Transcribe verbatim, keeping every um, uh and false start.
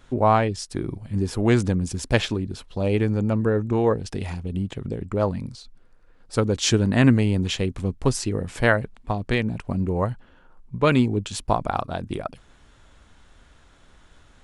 wise to, and this wisdom is especially displayed in the number of doors they have in each of their dwellings, so that should an enemy in the shape of a pussy or a ferret pop in at one door, Bunny would just pop out at the other.